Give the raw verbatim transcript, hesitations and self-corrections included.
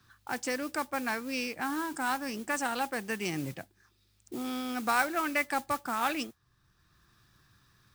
ఆ చెరువు కప్ప నవ్వి, "ఆహా! కాదు, ఇంకా చాలా పెద్దది" అందిట. హ్మ్. బావిలో ఉండే కప్ప కాళ్ళు